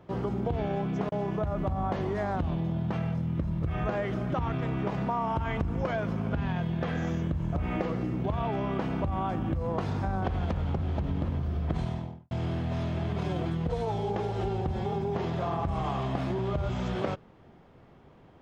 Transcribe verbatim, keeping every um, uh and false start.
The mortal that I am, they darken your mind with madness, and you're devoured by your hand. Oh, God, restless.